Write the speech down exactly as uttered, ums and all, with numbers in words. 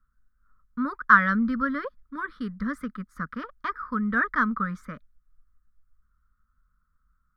মোক আৰাম দিবলৈ মোৰ সিদ্ধ চিকিৎসকে এক সুন্দৰ কাম কৰিছে।